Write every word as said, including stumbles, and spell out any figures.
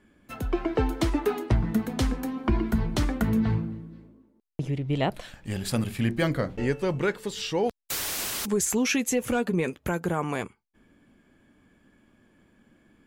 Юрий Белят. И Александр Филипенко. И это Breakfast Show. Вы слушаете фрагмент программы.